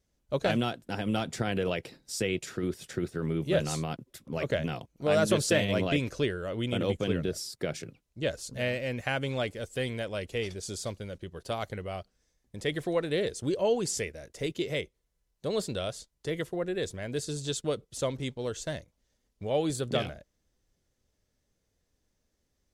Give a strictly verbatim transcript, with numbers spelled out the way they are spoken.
Okay. I'm not I'm not trying to like say truth, truth or movement. Yes. I'm not like, okay. no. Well, I'm that's what I'm saying. Like, like being clear. We need an to be open clear discussion. Yes. And, and having like a thing that like, hey, this is something that people are talking about and take it for what it is. We always say that. Take it. Hey, don't listen to us. Take it for what it is, man. This is just what some people are saying. We always have done yeah. that.